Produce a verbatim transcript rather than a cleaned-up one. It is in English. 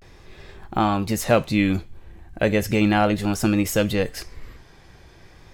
um, just helped you, I guess, gain knowledge on some of these subjects?